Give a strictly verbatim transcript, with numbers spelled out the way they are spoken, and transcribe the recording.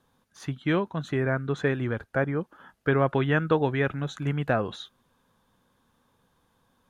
Siguió considerándose libertario, pero apoyando gobiernos limitados.